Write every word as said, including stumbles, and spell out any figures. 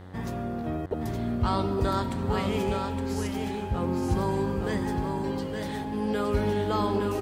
I'll not wait, I'll not wait a moment, no longer.